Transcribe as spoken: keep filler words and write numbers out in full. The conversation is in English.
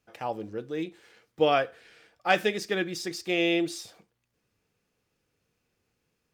Calvin Ridley. But I think it's going to be six games.